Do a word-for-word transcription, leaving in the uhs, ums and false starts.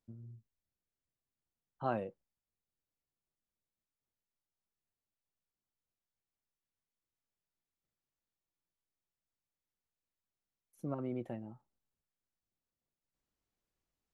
うん。はい。つまみみたいな。